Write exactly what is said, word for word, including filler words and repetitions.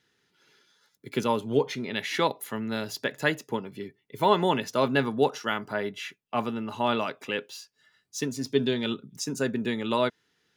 because I was watching it in a shop from the spectator point of view. If I'm honest, I've never watched Rampage other than the highlight clips since it's been doing a since they've been doing a live